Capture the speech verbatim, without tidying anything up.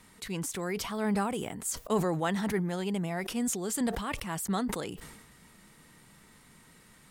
between storyteller and audience. Over one hundred million Americans listen to podcasts monthly.